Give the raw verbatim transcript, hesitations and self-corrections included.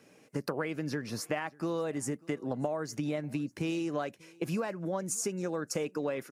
that the Ravens are just that good? Is it that Lamar's the M V P? Like, if you had one singular takeaway